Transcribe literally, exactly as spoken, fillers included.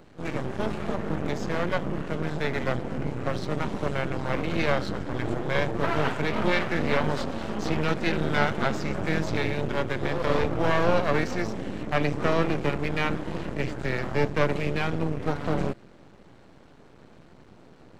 Bueno, FOSTA porque se habla justamente de que las personas con anomalías o con enfermedades poco frecuentes, digamos, si no tienen una asistencia y un tratamiento adecuado, a veces al Estado le terminan este, determinando un costo muy